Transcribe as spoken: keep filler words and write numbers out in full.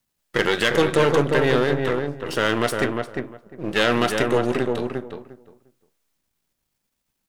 Pero ya con todo el contenido dentro, o sea, el más tipo, ya el más tipo burrito.